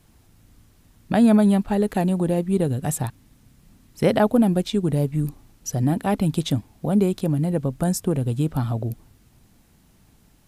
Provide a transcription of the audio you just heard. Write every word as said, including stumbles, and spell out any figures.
Manya-manyan faluka ne guda biyu daga ƙasa, sai ɗakunan bacci guda biyu, sannan ƙaton kicin wanda yake manne da babban sto daga gefen hagu.